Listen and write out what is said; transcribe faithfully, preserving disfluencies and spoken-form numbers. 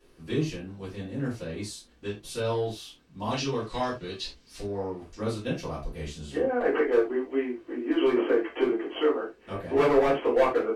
vision within Interface that sells modular carpet for residential applications. Yeah, I think uh, we, we, we usually say to the consumer, okay, whoever wants to walk in the